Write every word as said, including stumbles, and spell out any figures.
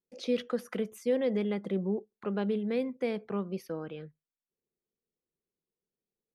Circoscrizione della tribù probabilmente è provvisoria.